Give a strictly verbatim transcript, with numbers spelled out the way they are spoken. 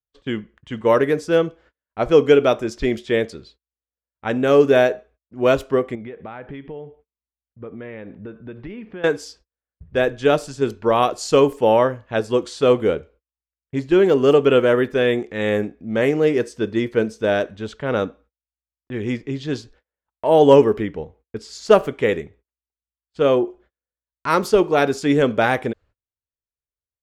to to guard against them, I feel good about this team's chances. I know that Westbrook can get by people, but man, the, the defense that Justice has brought so far has looked so good. He's doing a little bit of everything, and mainly it's the defense that just kind of, dude, he's, he's just all over people. It's suffocating. So I'm so glad to see him back. And